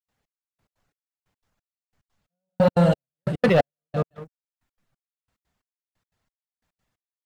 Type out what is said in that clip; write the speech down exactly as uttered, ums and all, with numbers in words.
やっぱり